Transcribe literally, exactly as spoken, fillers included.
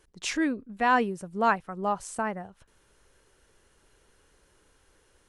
The true values of life are lost sight of.